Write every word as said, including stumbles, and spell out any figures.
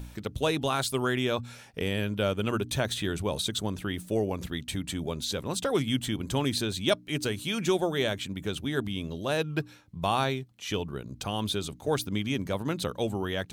Get to play, blast the radio, and uh, the number to text here as well, six one three, four one three, two two one seven. Let's start with YouTube. And Tony says, yep, it's a huge overreaction because we are being led by children. Tom says, of course, the media and governments are overreacting